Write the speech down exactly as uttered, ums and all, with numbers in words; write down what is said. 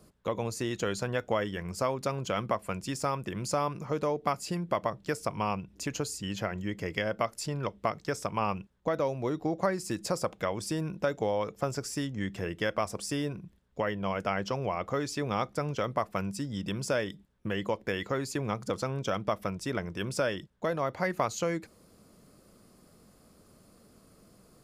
該公司最新一季營收增長百分之三點三，去到八千八百一十萬，超出市場預期嘅八千六百一十萬。季度每股虧蝕七十九仙，低過分析師預期嘅八十仙。季內大中華區銷額增長百分之二點四，美國地區銷額就增長百分之零點四。季內批發需